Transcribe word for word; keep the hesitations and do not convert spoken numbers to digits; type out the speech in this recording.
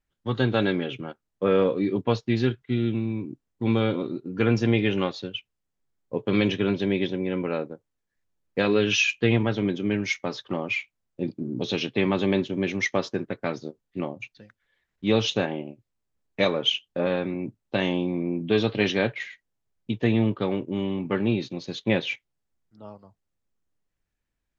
Vou tentar na mesma. Uh, eu posso dizer que hum, uma, grandes amigas nossas, ou pelo menos grandes amigas da minha namorada, elas têm mais ou menos o mesmo espaço que nós, em- ou seja, têm mais ou menos o mesmo espaço dentro da casa que nós. Sim. E eles têm, elas, hum, têm dois ou três gatos e têm um cão, um Bernese, não sei se conheces. Não, não.